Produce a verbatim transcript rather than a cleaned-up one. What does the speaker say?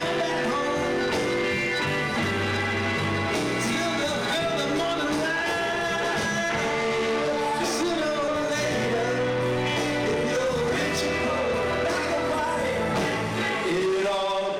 It all